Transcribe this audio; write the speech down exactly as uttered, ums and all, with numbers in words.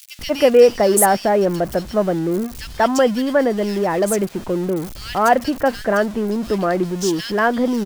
ವಿವೇಕವೇ ಕೈಲಾಸ ಎಂಬ ತತ್ವವನ್ನು ತಮ್ಮ ಜೀವನದಲ್ಲಿ ಅಳವಡಿಸಿಕೊಂಡು ಆರ್ಥಿಕ ಕ್ರಾಂತಿ ಉಂಟು ಮಾಡಿದುದು ಶ್ಲಾಘನೀಯ.